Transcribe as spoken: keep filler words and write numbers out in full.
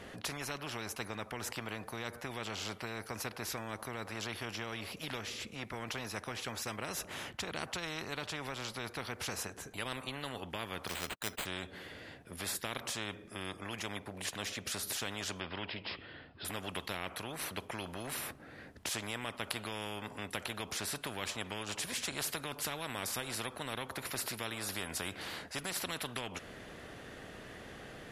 Czy nie za dużo jest tego na polskim rynku? Jak ty uważasz, że te koncerty są akurat, jeżeli chodzi o ich ilość i połączenie z jakością w sam raz, czy raczej, raczej uważasz, że to jest trochę przesyt? Ja mam inną obawę troszeczkę, czy wystarczy ludziom i publiczności przestrzeni, żeby wrócić znowu do teatrów, do klubów, czy nie ma takiego, takiego przesytu właśnie, bo rzeczywiście jest tego cała masa i z roku na rok tych festiwali jest więcej. Z jednej strony to dobrze.